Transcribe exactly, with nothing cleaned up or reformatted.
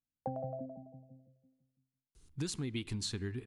This may be considered